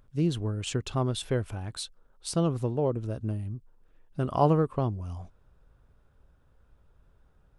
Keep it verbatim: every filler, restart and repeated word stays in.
These were Sir Thomas Fairfax, son of the lord of that name, and Oliver Cromwell.